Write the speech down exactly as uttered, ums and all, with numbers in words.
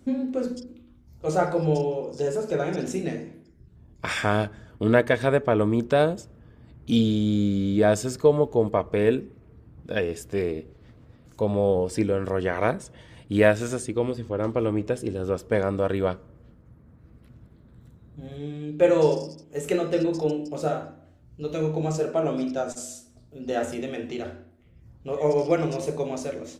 Mm, Pues, o sea, como de esas que dan en el cine. Ajá, una caja de palomitas y haces como con papel, este, como si lo enrollaras y haces así como si fueran palomitas y las vas pegando arriba. Mm, pero es que no tengo con, o sea, no tengo cómo hacer palomitas de así de mentira. No, o bueno, no sé cómo hacerlas.